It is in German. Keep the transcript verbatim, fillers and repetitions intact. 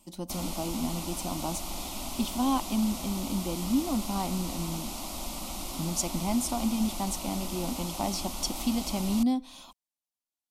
Situation, weil ich meine, geht es ja um was. Ich war in, in, in Berlin und war in, in, in einem Secondhand-Store, in den ich ganz gerne gehe. Und wenn ich weiß, ich habe t- viele Termine